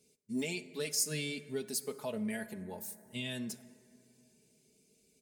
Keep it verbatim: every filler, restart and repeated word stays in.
Nate Blakeslee wrote this book called American Wolf. And